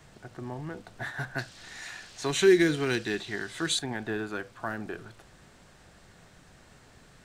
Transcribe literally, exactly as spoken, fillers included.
at the moment. So I'll show you guys what I did here. First thing I did is I primed it with